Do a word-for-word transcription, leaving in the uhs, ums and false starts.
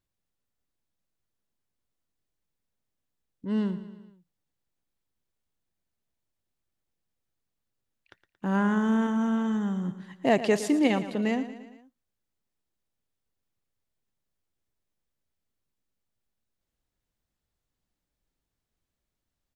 Hum. Ah, é aquecimento, né?